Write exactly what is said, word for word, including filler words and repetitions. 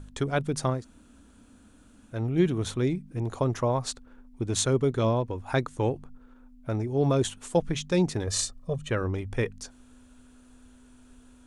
to advertise, and ludicrously in contrast with the sober garb of Hagthorpe and the almost foppish daintiness of Jeremy Pitt.